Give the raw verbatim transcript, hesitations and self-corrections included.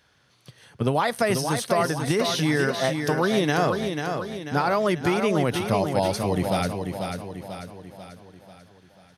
But the White Faces have started this year at three and oh, not only beating Wichita Falls forty-five forty-five.